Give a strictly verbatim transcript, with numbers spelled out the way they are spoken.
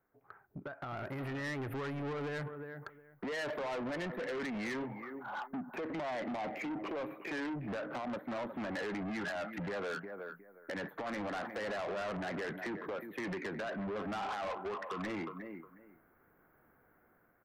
uh, engineering is where you were there? Yeah, so I went into O D U, took my, my two plus two that Thomas Nelson and O D U have together, and it's funny when I say it out loud and I go two plus two because that was not how it worked for me.